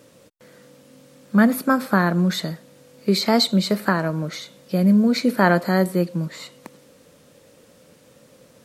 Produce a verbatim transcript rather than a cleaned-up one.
من اسمم فرموشه. ریشهش میشه فراموش. یعنی موشی فراتر از یک موش.